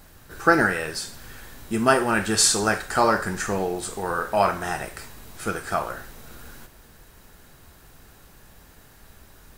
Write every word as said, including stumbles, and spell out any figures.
printer is, you might want to just select color controls or automatic for the color.